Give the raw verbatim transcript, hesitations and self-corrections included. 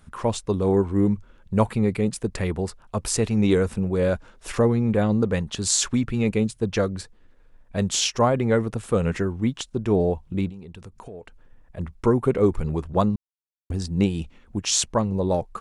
across the lower room, knocking against the tables, upsetting the earthenware, throwing down the benches, sweeping against the jugs, and striding over the furniture, reached the door leading into the court, and broke it open with one from his knee, which sprung the lock.